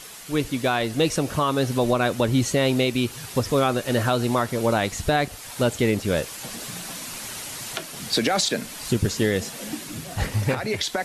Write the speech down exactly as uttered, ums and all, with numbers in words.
with you guys. Make some comments about what I what he's saying, maybe what's going on in the housing market, what I expect. Let's get into it. So Justin, super serious. How do you expect